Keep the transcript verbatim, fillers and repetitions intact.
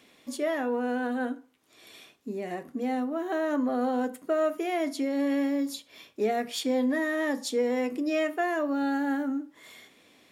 Jak miałam odpowiedzieć, jak się na cię gniewałam.